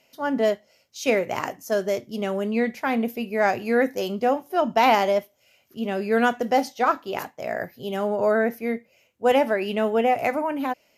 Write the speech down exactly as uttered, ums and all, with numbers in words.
just wanted to share that so that, you know, when you're trying to figure out your thing, don't feel bad if, you know, you're not the best jockey out there, you know, or if you're whatever, you know, whatever, everyone has